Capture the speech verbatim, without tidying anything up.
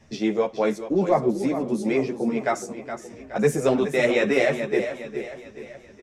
após uso abusivo dos meios de comunicação. A decisão do T R E D F